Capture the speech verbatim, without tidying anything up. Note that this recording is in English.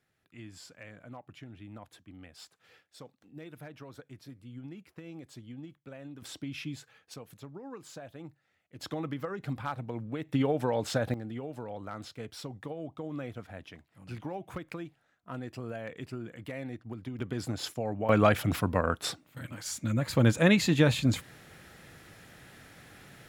is a, an opportunity not to be missed. So native hedgerows, it's a unique thing. It's a unique blend of species. So if it's a rural setting, it's going to be very compatible with the overall setting and the overall landscape. So go go native hedging. It'll grow quickly, and it'll uh, it'll again it will do the business for wildlife and for birds. Very nice. Now, next one is any suggestions